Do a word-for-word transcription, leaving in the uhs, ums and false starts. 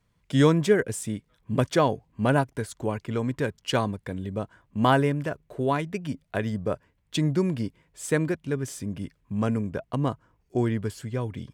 ꯀꯤꯑꯣꯟꯓꯔ ꯑꯁꯤ ꯃꯆꯥꯎ ꯃꯔꯥꯛꯇ square kilometre ꯆꯥꯝꯃ ꯀꯜꯂꯤꯕ ꯃꯥꯂꯦꯝꯗ ꯈ꯭ꯋꯥꯏꯗꯒꯤ ꯑꯔꯤꯕ ꯆꯤꯡꯗꯨꯝꯒꯤ ꯁꯦꯝꯒꯠꯂꯕꯁꯤꯡꯒꯤ ꯃꯅꯨꯡꯗ ꯑꯃ ꯑꯣꯏꯔꯤꯕꯁꯨ ꯌꯥꯎꯔꯤ꯫